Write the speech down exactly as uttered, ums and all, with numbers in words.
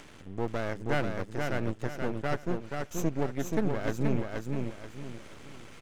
بۆ بایەخدان بە کەسانی تەکنۆکرات و سوودوەرگرتن لە ئەزموون و ئەزموون